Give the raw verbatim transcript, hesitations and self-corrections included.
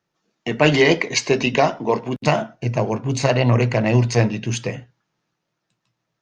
Epaileek estetika, gorputza eta gorputzaren oreka neurtzen dituzte.